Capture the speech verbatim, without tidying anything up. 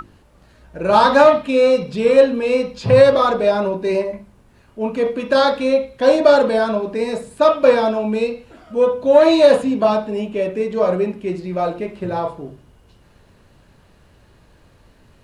राघव के जेल में छह बार बयान होते हैं, उनके पिता के कई बार बयान होते हैं। सब बयानों में वो कोई ऐसी बात नहीं कहते जो अरविंद केजरीवाल के खिलाफ हो।